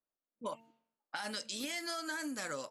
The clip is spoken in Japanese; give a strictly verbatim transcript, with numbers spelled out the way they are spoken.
もう、あの、家のなんだろう。